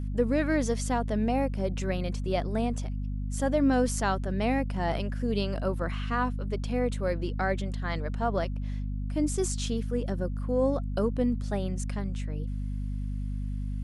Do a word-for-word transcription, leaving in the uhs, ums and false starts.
The rivers of South America drain into the Atlantic. Southernmost South America, including over half of the territory of the Argentine Republic, consists chiefly of a cool, open plains country.